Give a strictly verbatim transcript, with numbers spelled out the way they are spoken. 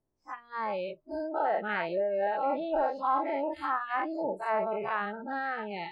ใช่เพิ่งเปิดใหม่เลยแล้วก็ยิ่งโดยเฉพาะในลูกค้าที่ถูกใจบริการมากๆเนี่ย